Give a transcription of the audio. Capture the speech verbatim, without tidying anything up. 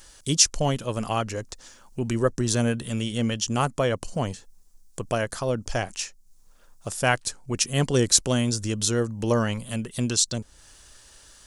Each point of an object will be represented in the image not by a point, but by a colored patch, a fact which amply explains the observed blurring and indistinct.